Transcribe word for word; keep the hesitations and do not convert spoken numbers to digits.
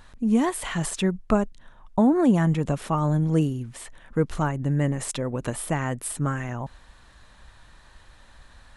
"Yes, Hester, but only under the fallen leaves," replied the minister with a sad smile.